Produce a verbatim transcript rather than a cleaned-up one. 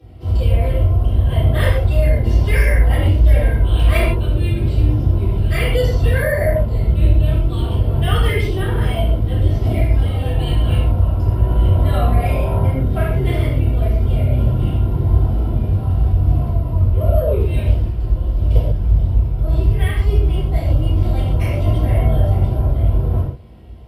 Scared? I'm not scared. Disturbed. I'm disturbed. I'm, I'm disturbed. No, there's not. I'm just scared. No, right? And fucked in the head people are scary. Woo! Well, you can actually think that you need to, like, extra try to